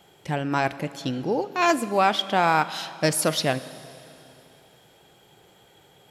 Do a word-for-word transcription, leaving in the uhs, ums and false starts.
digital marketingu, a zwłaszcza social